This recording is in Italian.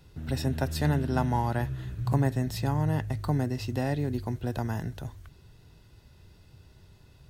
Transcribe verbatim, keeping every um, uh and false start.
Presentazione dell'amore come tensione e come desiderio di completamento.